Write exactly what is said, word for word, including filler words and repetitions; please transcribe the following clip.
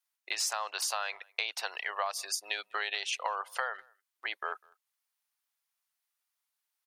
is sound assigned Aiton Eras's New British or Firm reverb.